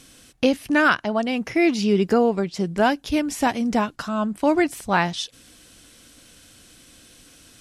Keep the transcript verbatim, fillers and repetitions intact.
If not, I want to encourage you to go over to thekimsutton.com forward slash